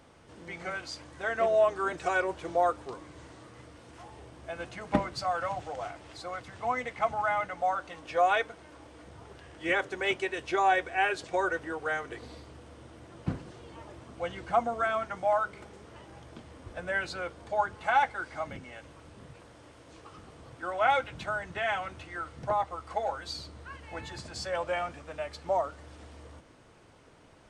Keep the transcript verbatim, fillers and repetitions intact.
because they're no longer entitled to mark room. And the two boats aren't overlapped. So if you're going to come around to mark and jibe, you have to make it a jibe as part of your rounding. When you come around to mark and there's a port tacker coming in, you're allowed to turn down to your proper course, which is to sail down to the next mark.